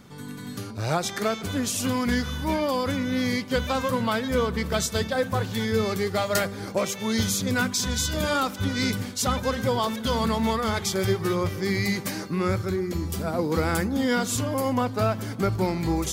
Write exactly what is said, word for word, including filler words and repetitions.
Ας κρατήσουν οι χώροι και θα βρούμε αλλιώτικα στέκια υπαρχιώτικα βρε, ώσπου η σύναξη σε αυτή σαν χωριό αυτόνομο να ξεδιπλωθεί μέχρι τα ουράνια σώματα με πομπούς